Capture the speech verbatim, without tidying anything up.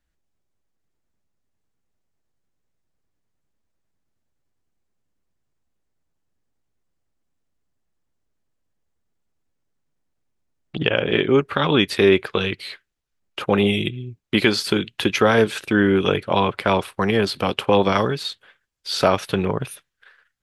Yeah, it would probably take like twenty because to to drive through like all of California is about twelve hours south to north.